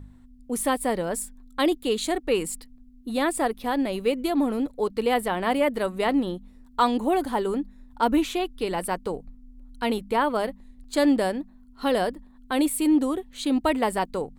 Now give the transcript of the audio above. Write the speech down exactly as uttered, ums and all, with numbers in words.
उसाचा रस आणि केशर पेस्ट यांसारख्या नैवेद्य म्हणून ओतल्या जाणाऱ्या द्रव्यांनी आंघोळ घालून अभिषेक केला जातो आणि त्यावर चंदन, हळद आणि सिंदूर शिंपडला जातो.